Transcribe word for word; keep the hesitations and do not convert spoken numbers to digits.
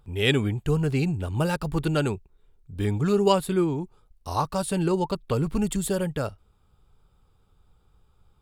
నేను వింటోన్నది నమ్మలేకపోతున్నాను! బెంగుళూరు వాసులు ఆకాశంలో ఒక తలుపును చూశారంట!